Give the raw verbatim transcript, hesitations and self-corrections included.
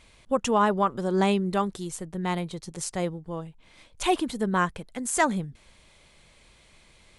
"What do I want with a lame donkey?" said the manager to the stable boy. "Take him to the market and sell him."